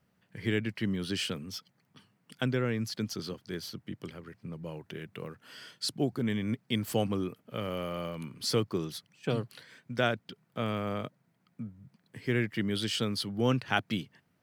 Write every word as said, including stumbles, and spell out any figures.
hereditary musicians. And there are instances of this. People have written about it or spoken in, in informal um, circles. Sure. That uh, hereditary musicians weren't happy